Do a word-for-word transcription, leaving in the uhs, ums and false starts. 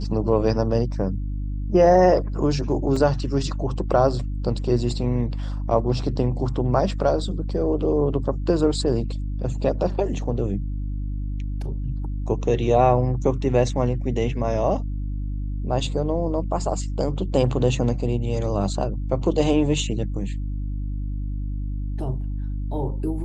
no governo americano. E é os, os arquivos de curto prazo, tanto que existem alguns que têm um curto mais prazo do que o do, do próprio Tesouro Selic. Eu fiquei até feliz quando eu vi. Eu queria um que eu tivesse uma liquidez maior, mas que eu não, não passasse tanto tempo deixando aquele dinheiro lá, sabe? Pra poder reinvestir depois. Top. Ó, eu